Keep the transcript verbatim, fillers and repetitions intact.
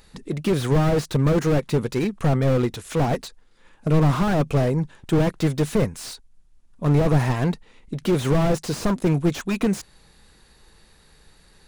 It gives rise to motor activity, primarily to flight, and on a higher plane to active defense. On the other hand, it gives rise to something which we can